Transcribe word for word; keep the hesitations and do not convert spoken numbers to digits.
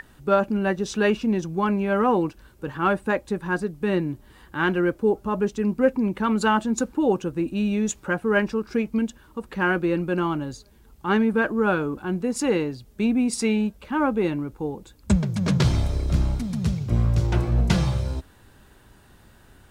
Burton legislation is one year old, but how effective has it been? And a report published in Britain comes out in support of the E U's preferential treatment of Caribbean bananas. I'm Yvette Rowe, and this is B B C Caribbean Report.